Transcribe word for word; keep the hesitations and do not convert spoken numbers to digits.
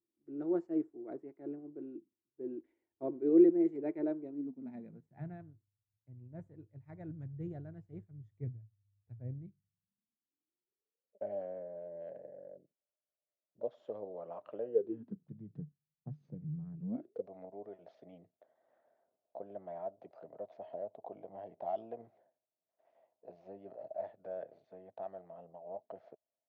باللي هو شايفه وعايز يكلمه بال بال هو بيقول لي ماشي ده كلام جميل وكل حاجه، بس انا الناس الحاجه الماديه اللي انا شايفها مش كده، انت فاهمني؟ آه بص، هو العقليه دي هتبتدي تتحسن مع الوقت بمرور السنين، كل ما يعدي بخبرات في حياته كل ما هيتعلم ازاي يبقى اهدى، ازاي يتعامل مع المواقف،